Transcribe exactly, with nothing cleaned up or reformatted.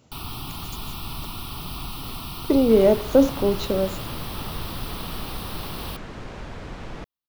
Привет, соскучилась.